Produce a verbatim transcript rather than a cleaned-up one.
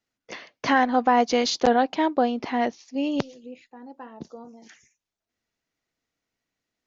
تنها وجه اشتراکم با این تصویر ریختن برگامه